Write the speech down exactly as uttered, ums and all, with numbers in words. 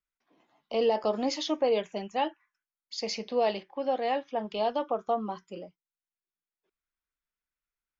En la cornisa superior central se sitúa el escudo real flanqueado por dos mástiles.